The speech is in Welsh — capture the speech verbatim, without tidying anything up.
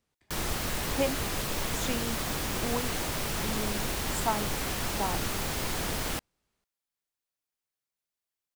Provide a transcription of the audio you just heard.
pump, tri, wyth, un, saith, dau.